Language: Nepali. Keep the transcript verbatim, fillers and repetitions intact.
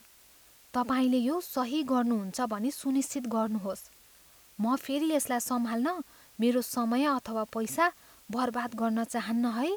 तपाईँले यो सही गर्नुहुन्छ भनी सुनिश्चित गर्नुहोस्। म फेरि यसलाई सम्हाल्न मेरो समय अथवा पैसा बर्बाद गर्न चाहन्नँ है।